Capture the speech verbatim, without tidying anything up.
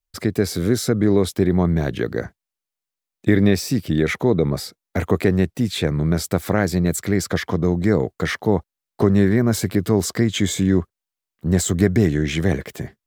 skaitęs visą bylos tyrimo medžiagą. Ir nesykį ieškodamas, ar kokia netyčia numesta frazė neatskleis kažko daugiau, kažko, ko ne vienas iki tol skaičiusiųjų nesugebėjo įžvelgti.